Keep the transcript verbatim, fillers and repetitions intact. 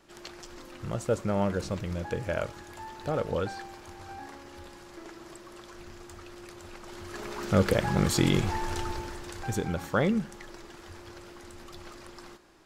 Unless that's no longer something that they have. Thought it was. Okay, let me see. Is it in the frame?